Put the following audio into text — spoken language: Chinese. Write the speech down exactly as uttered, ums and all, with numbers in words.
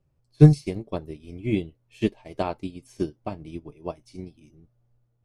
尊贤馆的营运是台大第一次办理委外经营。